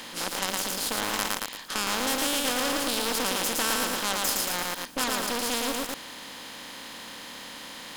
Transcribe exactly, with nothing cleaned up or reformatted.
我们谈情说爱。好，那第一个问题，我想也是大家很好奇哦。那我就先